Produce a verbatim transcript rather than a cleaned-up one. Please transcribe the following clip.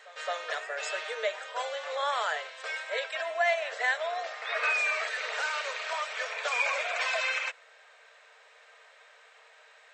phone number so you may call in live. Take it away, panel.